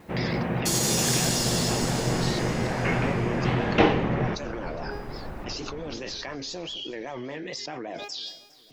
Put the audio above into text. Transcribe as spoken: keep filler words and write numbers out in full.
Així com els descansos legalment establerts.